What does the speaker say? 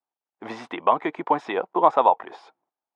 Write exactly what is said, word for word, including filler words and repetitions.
Visitez banque q point c a pour en savoir plus.